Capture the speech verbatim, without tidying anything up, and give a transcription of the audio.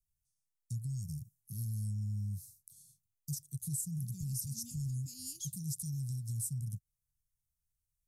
Agora, hum, acho que aqui a sombra do Papa escolhe aquela história da, da sombra do